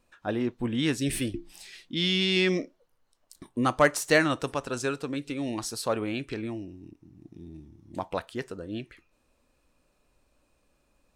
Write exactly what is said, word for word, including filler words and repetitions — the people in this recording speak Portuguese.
ali polias, enfim. E na parte externa, na tampa traseira, também tem um acessório A M P ali, um, uma plaqueta da A M P.